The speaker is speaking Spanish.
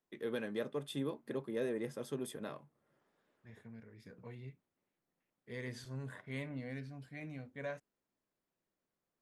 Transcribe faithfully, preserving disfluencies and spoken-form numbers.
eh, bueno, enviar tu archivo, creo que ya debería estar solucionado. Déjame revisar. Oye, eres un genio, eres un genio. Gracias.